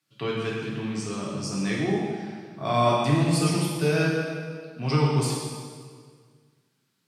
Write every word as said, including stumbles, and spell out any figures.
той две-три думи за, за него. А, Димо всъщност е, може да го класи...